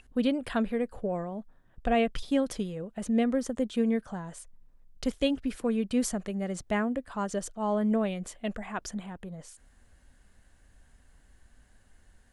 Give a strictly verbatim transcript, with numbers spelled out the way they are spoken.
We didn't come here to quarrel, but I appeal to you, as members of the junior class, to think before you do something that is bound to cause us all annoyance and perhaps unhappiness.